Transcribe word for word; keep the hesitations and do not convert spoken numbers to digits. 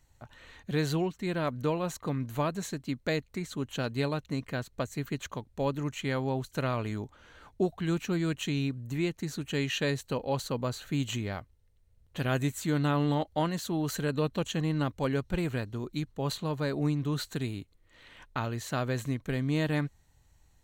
rezultira dolaskom dvadeset pet tisuća djelatnika s pacifičkog područja u Australiju, uključujući i dvije tisuće šesto osoba s Fidžija. Tradicionalno oni su usredotočeni na poljoprivredu i poslove u industriji, ali savezni premijer